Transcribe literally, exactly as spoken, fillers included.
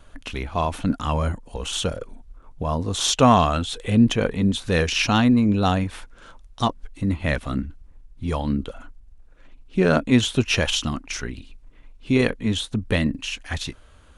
exactly half an hour or so, while the stars enter into their shining life up in heaven yonder. Here is the chestnut tree. Here is the bench at it.